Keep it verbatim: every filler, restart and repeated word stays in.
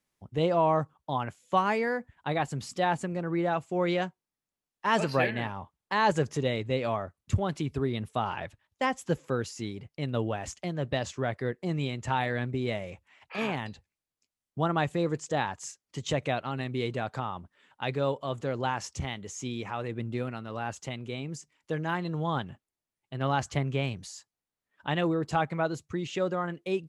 They are on fire. I got some stats I'm going to read out for you. As Let's of right now, as of today, they are twenty-three and five. That's the first seed in the West and the best record in the entire N B A. And one of my favorite stats to check out on N B A dot com, I go of their last ten to see how they've been doing on their last ten games. They're nine and one in their last ten games. I know we were talking about this pre-show. They're on an eight